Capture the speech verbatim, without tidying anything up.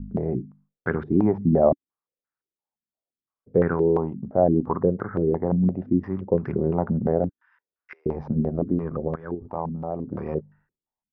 eh, pero sigues y ya. Pero, o sea, yo por dentro sabía que era muy difícil continuar en la carrera, eh, sabiendo que no me había gustado nada lo que había hecho.